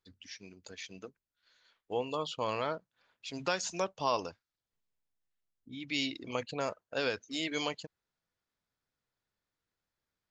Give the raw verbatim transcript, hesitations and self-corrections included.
düşündüm, taşındım. Ondan sonra şimdi Dyson'lar pahalı. İyi bir makine, evet, iyi bir makine